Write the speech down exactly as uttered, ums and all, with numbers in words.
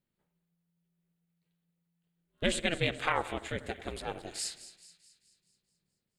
There's going to be a powerful truth that comes out of this.